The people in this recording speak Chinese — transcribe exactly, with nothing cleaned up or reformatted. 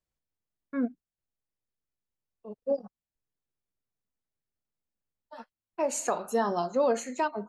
嗯，哦，太少见了。如果是这样的